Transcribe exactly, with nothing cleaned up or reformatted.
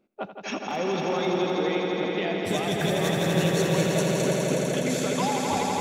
I was going to drink, yeah,